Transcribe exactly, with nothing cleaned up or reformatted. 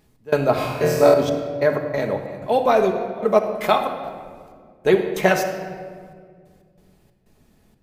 than the highest levels you ever handle. And oh, by the way, what about the cover? They would test